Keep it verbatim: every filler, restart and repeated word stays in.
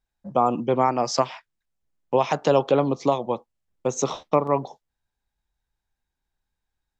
بع- بمعنى صح. هو حتى لو كلام متلخبط بس خرجه.